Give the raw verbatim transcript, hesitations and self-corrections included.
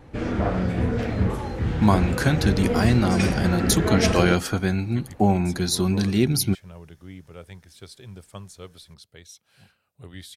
Man könnte die Einnahmen einer Zuckersteuer verwenden, um gesunde Lebensmittel